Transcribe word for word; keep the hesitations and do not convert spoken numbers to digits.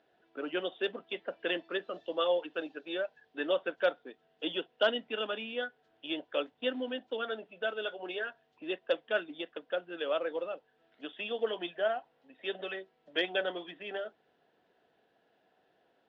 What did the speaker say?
Pero yo no sé por qué estas tres empresas han tomado esa iniciativa de no acercarse. Ellos están en Tierra Amarilla y en cualquier momento van a necesitar de la comunidad y de este alcalde, y este alcalde le va a recordar. Yo sigo con la humildad diciéndole, vengan a mi oficina,